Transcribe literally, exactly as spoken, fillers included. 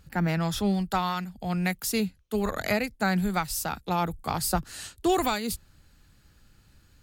menosuuntaan onneksi tur- erittäin hyvässä, laadukkaassa turvaist-